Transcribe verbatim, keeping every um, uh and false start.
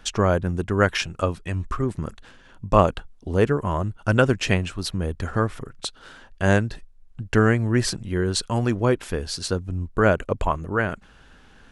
stride in the direction of improvement. But later on, another change was made to Herefords, and during recent years only white faces have been bred upon the ranch.